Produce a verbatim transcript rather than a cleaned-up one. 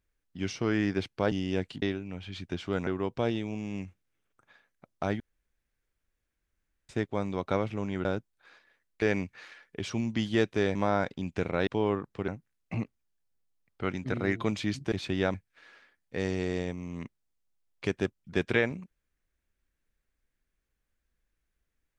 Yo soy de España y aquí, no sé si te suena, en Europa hay un, hay un cuando acabas la universidad, que en- es un billete más Interrail por, por- pero el Interrail Mm, consiste, se llama, em, que te, de tren,